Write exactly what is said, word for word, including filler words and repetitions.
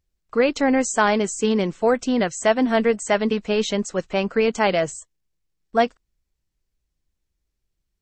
Gray Turner's sign is seen in fourteen of seven hundred seventy patients with pancreatitis. Like